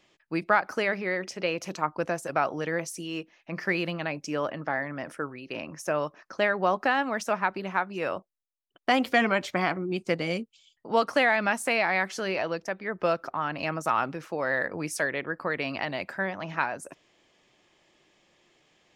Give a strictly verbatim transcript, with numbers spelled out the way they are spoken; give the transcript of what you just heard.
We've brought Claire here today to talk with us about literacy and creating an ideal environment for reading. So Claire, welcome. We're so happy to have you. Thank you very much for having me today. Well, Claire, I must say, I actually, I looked up your book on Amazon before we started recording, and it currently has